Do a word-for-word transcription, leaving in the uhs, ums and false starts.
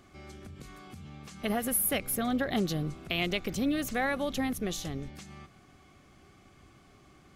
It has a six-cylinder engine and a continuous variable transmission.